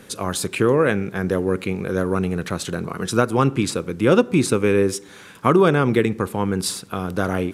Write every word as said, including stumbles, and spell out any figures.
are secure and, and they're working, they're running in a trusted environment. So that's one piece of it. The other piece of it is, how do I know I'm getting performance uh, that I